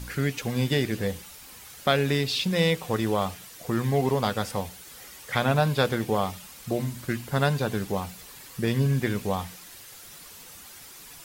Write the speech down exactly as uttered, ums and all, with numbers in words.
그 종에게 이르되 빨리 시내의 거리와 골목으로 나가서 가난한 자들과 몸 불편한 자들과 맹인들과